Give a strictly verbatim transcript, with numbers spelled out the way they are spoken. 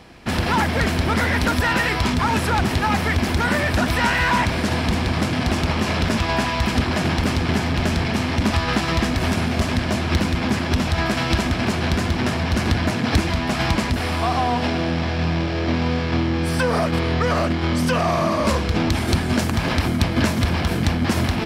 Run! Stop!